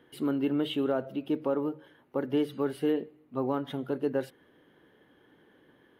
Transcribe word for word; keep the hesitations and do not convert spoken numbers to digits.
इस मंदिर में शिवरात्रि के पर्व पर देश भर से भगवान शंकर के दर्शन